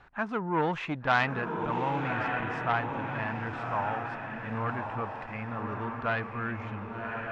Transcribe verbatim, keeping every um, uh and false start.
As a rule, she dined at Belloni's beside the Van der Staals in order to obtain a little diversion.